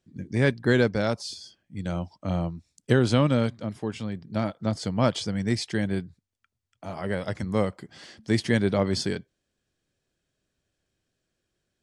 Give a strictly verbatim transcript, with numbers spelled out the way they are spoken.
they had great at bats. You know, um, Arizona, unfortunately, not not so much. I mean, they stranded. Uh, I got I can look. They stranded obviously a